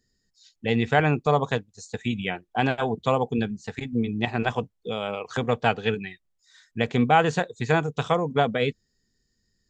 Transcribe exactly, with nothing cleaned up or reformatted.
لان فعلا الطلبه كانت بتستفيد. يعني انا والطلبه كنا بنستفيد من ان احنا ناخد آه، الخبره بتاعت غيرنا يعني. لكن بعد س... في سنه التخرج لا، بقيت